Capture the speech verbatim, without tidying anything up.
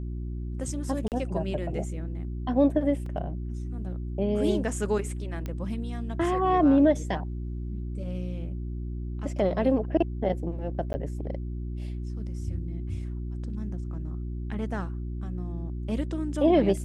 私もそれ結構見るんですよね。あ、本当ですか。私なんだろう、えー、クイーンがすごい好きなんで、ボヘミアン・ラプソディはあ見ました。で、確かにあれもクイーンのやつも良かったですね。そうですよね。あと何だったかな、あれだ、あのエルトン・ジョンのやつ